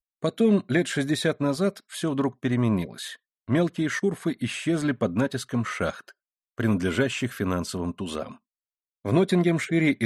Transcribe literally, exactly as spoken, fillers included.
Потом, лет шестьдесят назад, все вдруг переменилось. Мелкие шурфы исчезли под натиском шахт, принадлежащих финансовым тузам. В Ноттингемшире